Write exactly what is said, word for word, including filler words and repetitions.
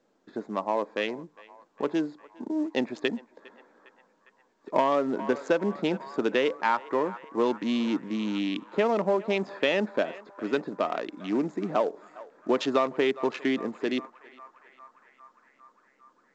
It's just in the Hall of Fame, which is mm, interesting. On the seventeenth, so the day after, will be the Carolina Hurricanes Fan Fest, presented by U N C Health, which is on Fayetteville Street in City